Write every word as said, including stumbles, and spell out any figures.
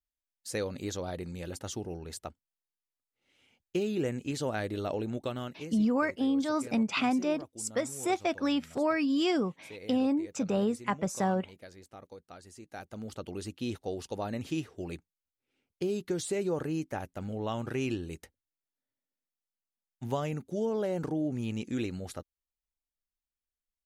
Se on isoäidin mielestä surullista. Eilen isoäidillä oli mukanaan Your angels intended specifically for you in today's episode. Mikä siis tarkoittaisi sitä, että musta tulisi kiihkouskovainen hihhuli. Eikö se jo riitä, että mulla on rillit? Vain kuolleen ruumiini yli musta